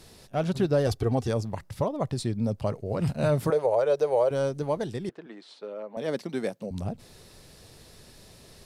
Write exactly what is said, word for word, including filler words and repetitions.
Ellers så trodde jeg Jesper og Mathias i hvert fall hadde vært i Syden et par år. For det var, det var, det var veldig lite lys, Marie. Jeg vet ikke om du vet noe om det her?